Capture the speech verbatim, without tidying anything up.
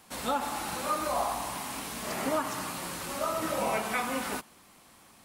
啊！我，我抢不住。